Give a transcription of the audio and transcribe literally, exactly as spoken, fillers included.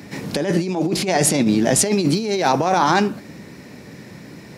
ثلاثة دي موجود فيها اسامي، الاسامي دي هي عباره عن